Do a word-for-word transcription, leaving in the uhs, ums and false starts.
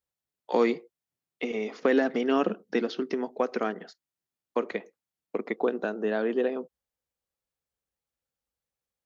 hoy eh, fue la menor de los últimos cuatro años. ¿Por qué? Porque cuentan del abril del año